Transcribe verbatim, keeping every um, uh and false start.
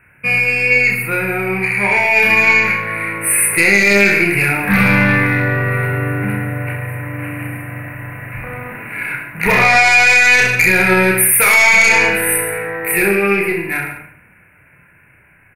Stereo. What good songs do you know?